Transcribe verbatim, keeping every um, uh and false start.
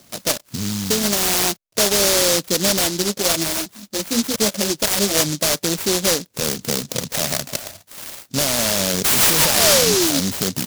对，嗯、所以呢，各位姐妹们，如果呢有兴趣，就可以加入我们的读书会。对对对，太好太好。那接下来谈一些比